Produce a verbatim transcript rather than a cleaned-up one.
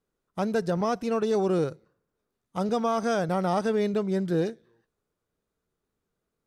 அந்த ஜமாத்தினுடைய ஒரு அங்கமாக நான் ஆக வேண்டும் என்று